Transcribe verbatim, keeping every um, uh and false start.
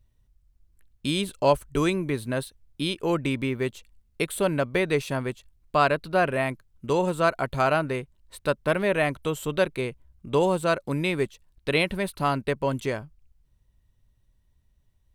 Ease of doing business E O D B ਵਿੱਚ ਇੱਕ ਸੌ ਨੱਬੇ ਦੇਸ਼ਾਂ ਵਿੱਚ ਭਾਰਤ ਦਾ ਰੈਂਕ ਦੋ ਹਜ਼ਾਰ ਅਠਾਰਾਂ ਦੇ ਸਤੱਤਰਵੇਂ ਰੈਂਕ ਤੋਂ ਸੁਧਰ ਕੇ ਦੋ ਹਜ਼ਾਰ ਉੱਨੀ ਵਿੱਚ ਤਰੇਹਠਵੇਂ ਸਥਾਨ ਤੇ ਪਹੁੰਚਿਆ।